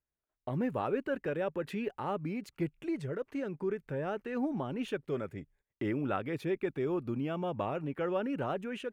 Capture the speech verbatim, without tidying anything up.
અમે વાવેતર કર્યા પછી આ બીજ કેટલી ઝડપથી અંકુરિત થયા તે હું માની શકતો નથી. એવું લાગે છે કે તેઓ દુનિયામાં બહાર નીકળવાની રાહ જોઈ શકતા નથી!